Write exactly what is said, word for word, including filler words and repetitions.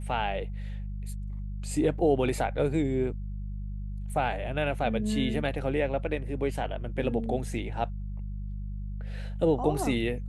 ฝ่าย ซี เอฟ โอ บริษัทก็คือฝ่ายอันนั้นนะฝ่ายอืบัญชีใช่ไหมมที่เขาเรียกแล้วประเด็นคือบริษัทอ่ะมันเป็นอืระบบกงสีมครับระบบอ๋อกงสี